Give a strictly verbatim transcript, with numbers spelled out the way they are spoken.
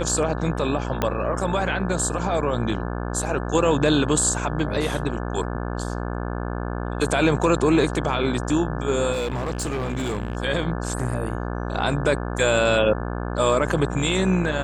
الصراحه اتنين طلعهم بره. رقم واحد عندي الصراحه رونالدينيو، سحر الكوره، وده اللي بص حبب اي حد بالكوره. تتعلم كوره تقول له اكتب على اليوتيوب آه، مهارات رونالدينيو، فاهم؟ عندك آه، آه، رقم اتنين